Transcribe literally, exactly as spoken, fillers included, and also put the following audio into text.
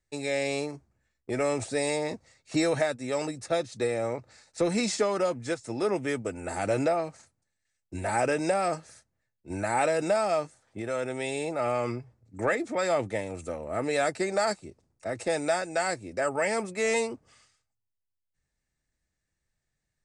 game. You know what I'm saying? Hill had the only touchdown. So he showed up just a little bit, but not enough. Not enough. Not enough. You know what I mean? Um, great playoff games, though. I mean, I can't knock it. I cannot knock it. That Rams game,